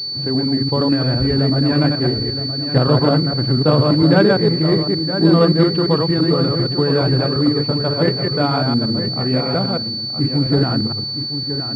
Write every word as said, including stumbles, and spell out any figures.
según un informe a las diez de la mañana que, que arrojan resultados similares, es que un noventa y ocho por ciento de las escuelas de la provincia de Santa Fe están abiertas y funcionando.